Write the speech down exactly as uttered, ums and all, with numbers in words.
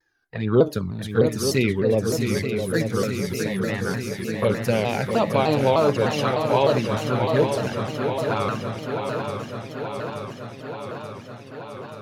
And he ripped him. It was great to see. We love to see free throws in the same manner. But uh, I thought by and large our shot quality was really good tonight.